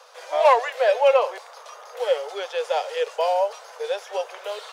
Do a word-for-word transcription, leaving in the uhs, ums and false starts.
Come on, rematch. What up? Well, we're just out here to ball, because that's what we know.